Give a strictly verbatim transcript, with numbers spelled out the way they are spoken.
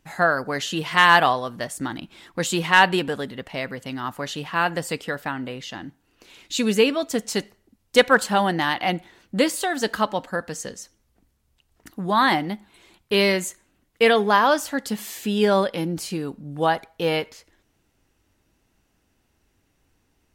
her, where she had all of this money, where she had the ability to pay everything off, where she had the secure foundation. She was able to, to dip her toe in that. And this serves a couple purposes. One is it allows her to feel into what it